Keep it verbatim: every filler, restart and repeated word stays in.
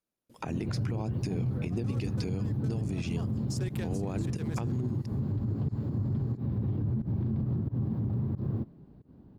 À l'explorateur et navigateur norvégien Roald Amundsen.